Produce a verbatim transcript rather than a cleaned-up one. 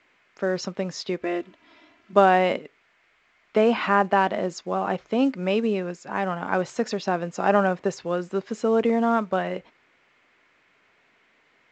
for something stupid, but they had that as well. I think maybe it was, I don't know, I was six or seven, so I don't know if this was the facility or not, but